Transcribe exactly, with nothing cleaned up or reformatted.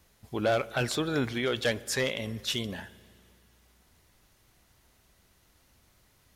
Popular al sur del río Yangtze en China.